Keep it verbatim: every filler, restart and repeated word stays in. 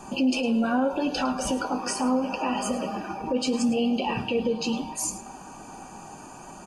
They contain mildly toxic oxalic acid, which is named after the genus.